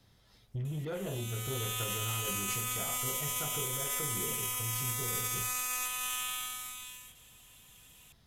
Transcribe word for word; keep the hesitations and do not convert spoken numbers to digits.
Il miglior realizzatore stagionale ricerchiato è stato Roberto Vieri con cinque reti.